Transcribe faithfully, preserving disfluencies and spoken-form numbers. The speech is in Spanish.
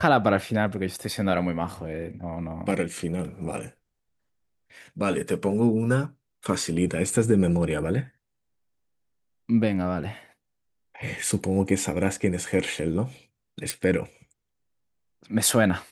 Jala para el final porque yo estoy siendo ahora muy majo, eh. No, no. Para el final, vale. Vale, te pongo una facilita. Esta es de memoria, ¿vale? Venga, vale. Eh, supongo que sabrás quién es Herschel, ¿no? Espero. Me suena.